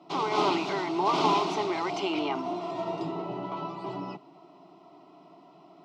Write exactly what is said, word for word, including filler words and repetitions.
Temporarily earn more golds and raritanium.